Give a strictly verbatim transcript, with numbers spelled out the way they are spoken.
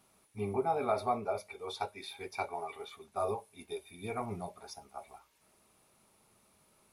Ninguna de las bandas quedó satisfecha con el resultado y decidieron no presentarla.